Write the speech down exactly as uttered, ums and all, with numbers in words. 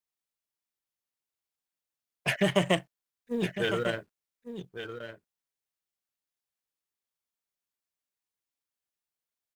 ¿Verdad? ¿Verdad?